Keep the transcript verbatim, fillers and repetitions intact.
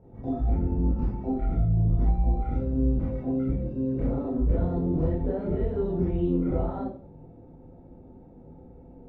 Come, come with the little green frog.